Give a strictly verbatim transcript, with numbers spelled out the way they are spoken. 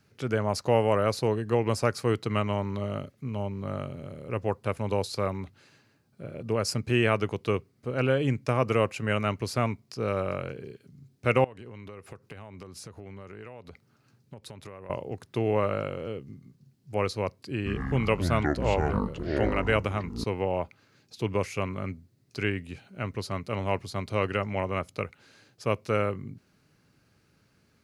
det man ska vara. Jag såg Goldman Sachs var ute med någon, någon rapport här för några dagar sedan då S and P hade gått upp, eller inte hade rört sig mer än en procent per dag under fyrtio handelssessioner i rad. Något sånt tror jag var. Och då var det så att i hundra procent av gångerna det hade hänt så var, stod börsen en dryg en procent, en och en halv procent högre månaden efter. Så att